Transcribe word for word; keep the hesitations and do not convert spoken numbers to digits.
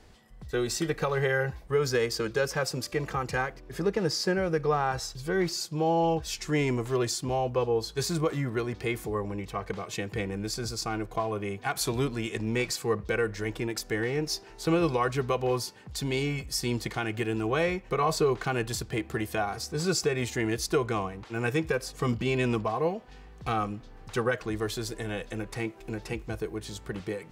So we see the color here, rosé, so it does have some skin contact. If you look in the center of the glass, it's a very small stream of really small bubbles. This is what you really pay for when you talk about champagne, and this is a sign of quality. Absolutely, it makes for a better drinking experience. Some of the larger bubbles, to me, seem to kind of get in the way, but also kind of dissipate pretty fast. This is a steady stream, it's still going. And I think that's from being in the bottle, um, directly versus in a, in a tank in a tank method, which is pretty big.